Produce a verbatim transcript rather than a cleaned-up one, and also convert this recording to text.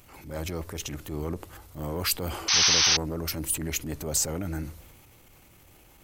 бай жоопкерчиликтүү болуп ошто отура турган болуп ошентип сүйлөшүп нетип атса гана анан